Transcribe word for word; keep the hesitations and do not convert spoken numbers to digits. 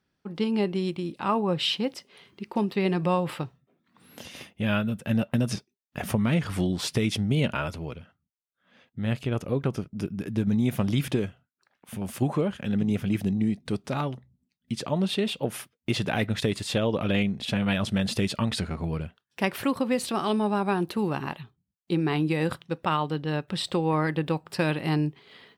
Dingen, die, die oude shit, die komt weer naar boven. Ja, dat, en, en dat is voor mijn gevoel steeds meer aan het worden. Merk je dat ook, dat de, de, de manier van liefde van vroeger en de manier van liefde nu totaal iets anders is? Of is het eigenlijk nog steeds hetzelfde, alleen zijn wij als mens steeds angstiger geworden? Kijk, vroeger wisten we allemaal waar we aan toe waren. In mijn jeugd bepaalde de pastoor, de dokter en